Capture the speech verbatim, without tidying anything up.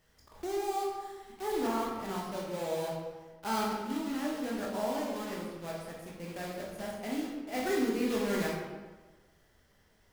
Cool. And rock and also roll. Um, you know, when I was younger, all I wanted was to watch sexy things. I was obsessed. Any, every movie when we were young,